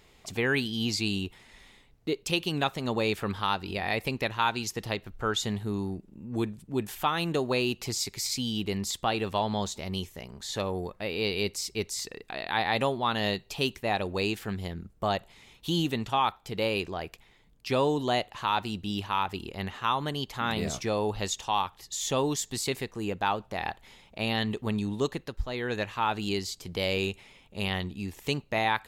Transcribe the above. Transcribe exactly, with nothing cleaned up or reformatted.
It's very easy, taking nothing away from Javi. I think that Javi's the type of person who would would find a way to succeed in spite of almost anything. So it's it's I, I don't want to take that away from him, but he even talked today like Joe let Javi be Javi, and how many times yeah. Joe has talked so specifically about that. And when you look at the player that Javi is today, and you think back